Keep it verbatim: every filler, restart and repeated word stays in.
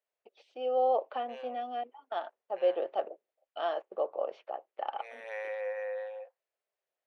歴史を感じうん。ながら食べうん。る食べがすごく美味しかった。へえ。